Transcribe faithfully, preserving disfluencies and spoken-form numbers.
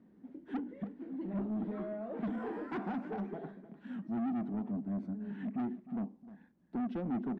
No, girl. Vous voyez les trois complaisants. Et, bon, ton chum, il faut